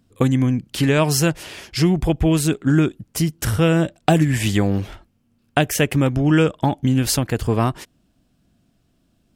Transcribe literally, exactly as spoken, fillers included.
Honeymoon Killers. Je vous propose le titre Alluvion. Aksak Maboul en mille neuf cent quatre-vingts.